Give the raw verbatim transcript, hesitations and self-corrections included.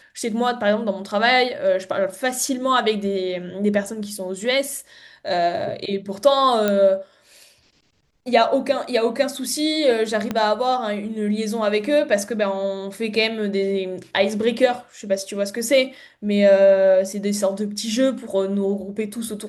Je sais que moi, par exemple, dans mon travail, euh, je parle facilement avec des, des personnes qui sont aux U S. Euh, et pourtant, euh, il n'y a aucun, il y a aucun souci. Euh, j'arrive à avoir hein, une liaison avec eux parce que ben, on fait quand même des icebreakers. Je sais pas si tu vois ce que c'est, mais euh, c'est des sortes de petits jeux pour euh, nous regrouper tous autour